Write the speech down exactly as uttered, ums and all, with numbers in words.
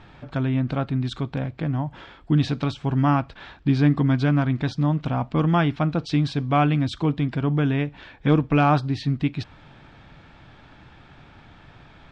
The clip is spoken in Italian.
che lei è entrato in discoteche, no? Quindi si è trasformato disegno come genere in che non trap, e ormai i fantacin se ballin e ascoltin che robe lì e or plus di sentì